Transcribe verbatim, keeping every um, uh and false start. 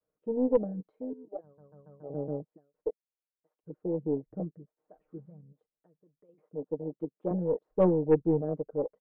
He knew the man too well before he encompassed such revenge, as the baseness of his degenerate soul would be inadequate.